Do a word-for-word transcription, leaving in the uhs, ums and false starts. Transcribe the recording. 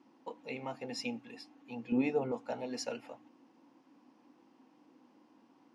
e imágenes simples, incluidos los canales alfa.